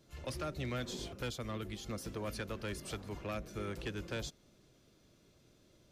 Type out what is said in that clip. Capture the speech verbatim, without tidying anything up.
Ostatni mecz, też analogiczna sytuacja do tej sprzed dwóch lat, kiedy też